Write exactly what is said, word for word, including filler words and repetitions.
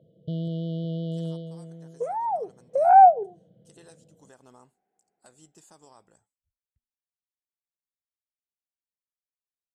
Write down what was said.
Quel rapport avec la réserve parlementaire? Quel est l'avis du gouvernement? Avis défavorable.